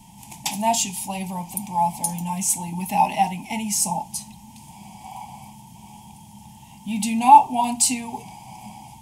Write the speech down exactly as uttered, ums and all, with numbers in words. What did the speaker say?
And that should flavor up the broth very nicely without adding any salt. You do not want to